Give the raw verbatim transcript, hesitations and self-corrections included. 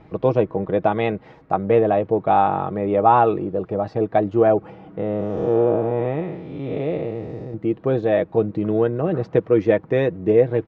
Tortosa i concretament també de l'època medieval i del que va ser el call jueu, eh, eh, dit, pues, eh, continuen, no?, en aquest projecte de